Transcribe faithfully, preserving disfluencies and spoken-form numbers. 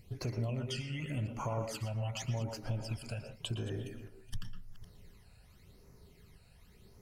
The technology and parts were much more expensive than today.